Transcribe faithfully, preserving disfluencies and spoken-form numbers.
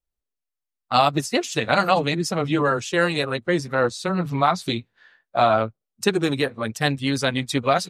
Um, it's interesting. I don't know. Maybe some of you are sharing it like crazy. If our sermon philosophy, uh, typically we get like ten views on YouTube last